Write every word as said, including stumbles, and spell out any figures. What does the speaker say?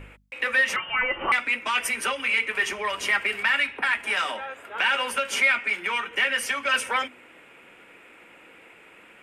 Division champion, boxing's only eight division world champion, Manny Pacquiao battles the champion, Yordenis Ugas from